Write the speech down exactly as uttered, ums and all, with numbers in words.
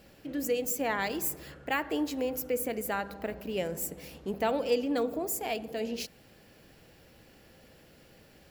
e duzentos reais para atendimento especializado para criança. Então, ele não consegue. Então, a gente